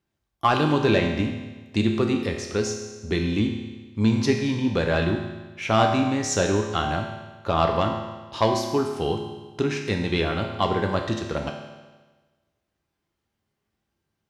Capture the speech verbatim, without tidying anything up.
അലമുതലൈൻഡി, Tirupati express, belly, Minchagi നീ Baralu, Shaadi may Saroor ആന, Karwaan, house full four, തൃഷ് എന്നിവയാണ് അവരുടെ മറ്റു ചിത്രങ്ങൾ.